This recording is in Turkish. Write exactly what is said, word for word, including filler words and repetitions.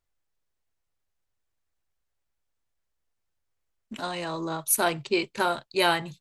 Ay Allah'ım, sanki ta yani